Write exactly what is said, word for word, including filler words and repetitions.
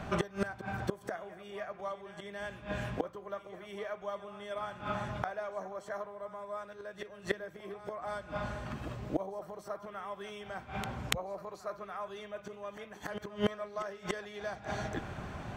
الجنة تفتح فيه أبواب الجنان وتغلق فيه أبواب النيران، ألا وهو شهر رمضان الذي أنزل فيه القرآن، وهو فرصة عظيمة وهو فرصة عظيمة ومنحة من الله جليلة